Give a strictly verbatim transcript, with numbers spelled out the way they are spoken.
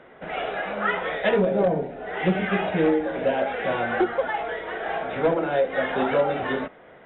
Anyway, no. This is the tune that um, Jerome and I, that the Jerome introduced.